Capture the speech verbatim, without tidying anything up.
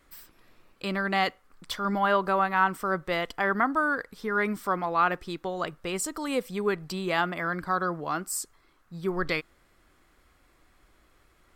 internet turmoil going on for a bit, I remember hearing from a lot of people, like, basically if you would D M Aaron Carter once, you were dating.